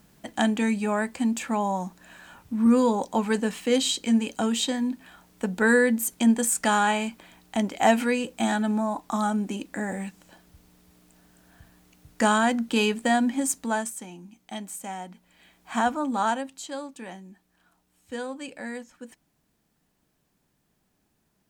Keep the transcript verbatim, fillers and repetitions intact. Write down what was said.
under your control. Rule over the fish in the ocean, the birds in the sky, and every animal on the earth. God gave them his blessing and said, "Have a lot of children, fill the earth with